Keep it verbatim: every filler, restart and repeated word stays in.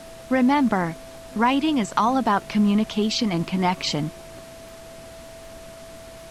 Remember, writing is all about communication and connection.